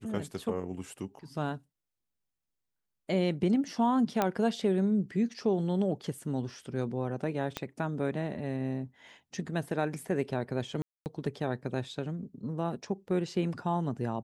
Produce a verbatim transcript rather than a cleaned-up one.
Birkaç Evet, çok defa buluştuk. güzel. Ee, benim şu anki arkadaş çevremin büyük çoğunluğunu o kesim oluşturuyor bu arada. Gerçekten böyle e, çünkü mesela lisedeki arkadaşlarım, okuldaki arkadaşlarımla çok böyle şeyim kalmadı ya.